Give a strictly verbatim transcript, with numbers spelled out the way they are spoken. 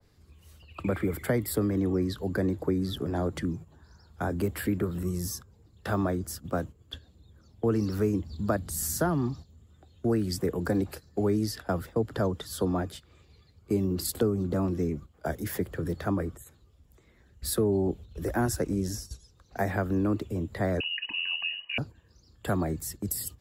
But we have tried so many ways, organic ways, on how to uh, get rid of these termites, but all in vain. But some ways, the organic ways, have helped out so much in slowing down the uh, effect of the termites. So the answer is, I have not entirely termites. It's